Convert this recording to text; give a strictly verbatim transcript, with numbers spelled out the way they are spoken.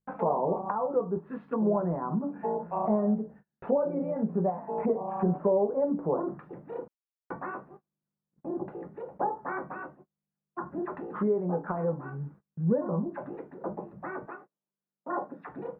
out of the System one M and plug it into that pitch control input. Creating a kind of rhythm.